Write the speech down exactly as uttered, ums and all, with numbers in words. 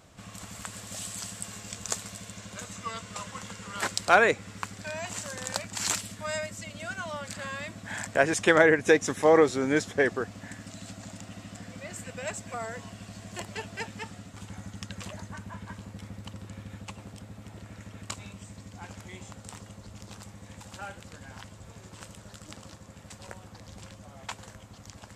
That's good. I'll put you through. Howdy. Hi, Greg. Well, I haven't seen you in a long time. I just came out here to take some photos of the newspaper. You missed the best part.